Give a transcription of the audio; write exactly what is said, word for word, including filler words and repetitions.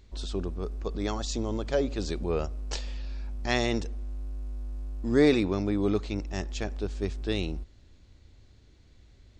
to sort of put the icing on the cake, as it were. And really, when we were looking at chapter fifteen,